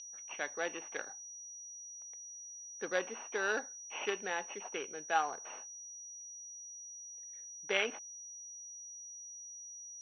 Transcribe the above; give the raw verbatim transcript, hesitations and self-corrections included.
check Register. The register should match your statement balance. Banks